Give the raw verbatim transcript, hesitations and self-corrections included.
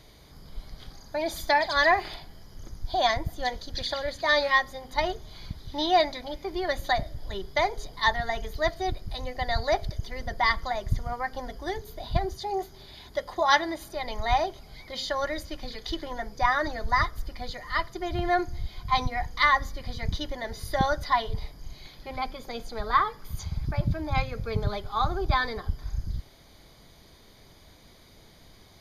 We're going to start on our hands. You want to keep your shoulders down, your abs in tight. Knee underneath of you is slightly bent, other leg is lifted, and you're going to lift through the back leg. So we're working the glutes, the hamstrings, the quad and the standing leg, the shoulders because you're keeping them down, and your lats because you're activating them, and your abs because you're keeping them so tight. Your neck is nice and relaxed. Right from there, you bring the leg all the way down and up.